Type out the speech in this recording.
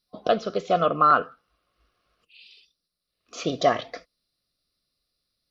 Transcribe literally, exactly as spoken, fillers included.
Penso che sia normale. Sì, certo.